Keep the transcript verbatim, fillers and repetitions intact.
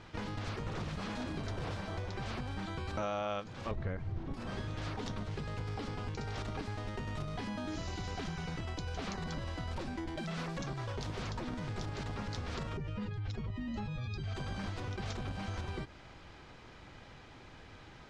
Uh, okay.